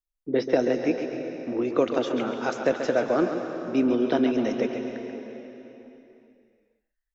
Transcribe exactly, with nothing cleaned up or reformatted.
Beste aldetik, mugikortasuna aztertzerakoan bi modutan egin daiteke.